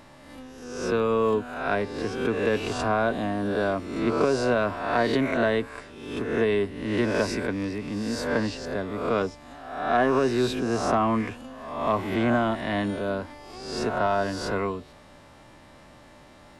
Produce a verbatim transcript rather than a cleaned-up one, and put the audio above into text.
So I just took that guitar, and uh, because uh, I didn't like to play Indian classical music in Spanish style, because I was used to the sound of veena and uh, sitar and sarod.